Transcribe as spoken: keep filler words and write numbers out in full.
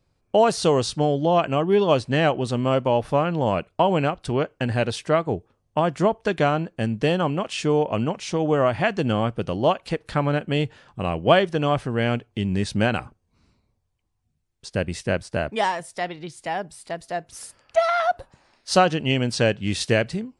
I saw a small light and I realised now it was a mobile phone light. I went up to it and had a struggle. I dropped the gun and then I'm not sure, I'm not sure where I had the knife, but the light kept coming at me and I waved the knife around in this manner. Stabby, stab, stab. Yeah, stabby, stab, stab, stab, stab. Sergeant Newman said, "You stabbed him?"